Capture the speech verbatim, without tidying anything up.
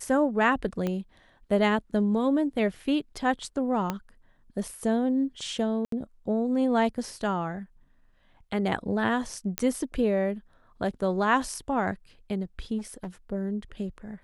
so rapidly that at the moment their feet touched the rock, the sun shone only like a star, and at last disappeared like the last spark in a piece of burned paper.